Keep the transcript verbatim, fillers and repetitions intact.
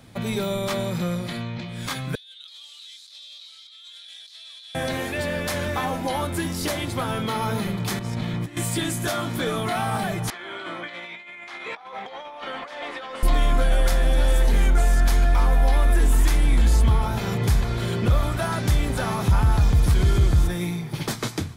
I'll be yours. I want to change my mind, 'cause this just don't feel right to me. I wanna raise your spirits. I want to see you smile. No, that means I'll have